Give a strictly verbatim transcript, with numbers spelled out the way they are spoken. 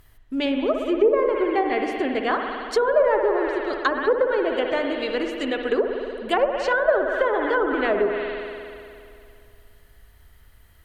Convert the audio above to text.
మేము శిథిలాల గుండా నడుస్తుండగా చోళ రాజవంశపు అద్భుతమైన గతాన్ని వివరిస్తున్నప్పుడు గైడ్ చాలా ఉత్సాహంగా ఉండినాడు.